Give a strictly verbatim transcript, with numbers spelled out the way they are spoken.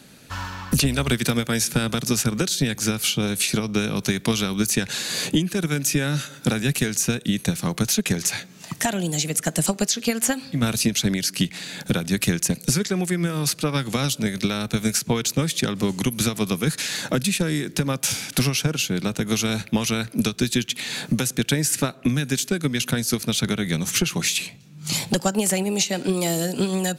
Dzień dobry, witamy Państwa bardzo serdecznie. Jak zawsze w środę o tej porze audycja Interwencja Radia Kielce i T V P trzy Kielce. Karolina Ziwiecka, T V P trzy Kielce. I Marcin Przemirski, Radio Kielce. Zwykle mówimy o sprawach ważnych dla pewnych społeczności albo grup zawodowych, a dzisiaj temat dużo szerszy, dlatego że może dotyczyć bezpieczeństwa medycznego mieszkańców naszego regionu w przyszłości. Dokładnie zajmiemy się